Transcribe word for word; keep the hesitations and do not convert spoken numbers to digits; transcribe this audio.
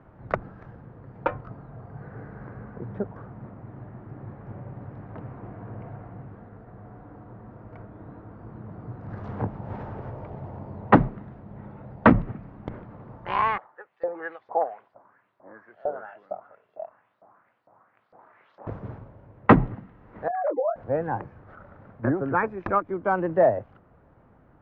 It took. Ah, it's over in the corn. There's your seven nice stuff. Very nice. That's the nicest shot you've done today.